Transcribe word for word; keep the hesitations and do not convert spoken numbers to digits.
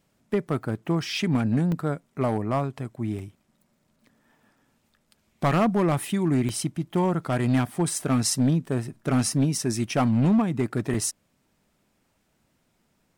pe păcătoși și mănâncă la oaltă cu ei. Parabola fiului risipitor, care ne-a fost transmită, transmisă, ziceam, numai de către